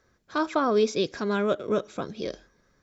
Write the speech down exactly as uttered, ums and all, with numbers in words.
how far away is Kramat Road from here